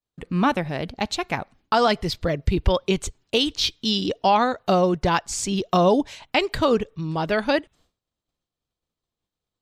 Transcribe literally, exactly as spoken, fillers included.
motherhood at checkout. I like this bread, people. It's H E R O dot C O and code motherhood.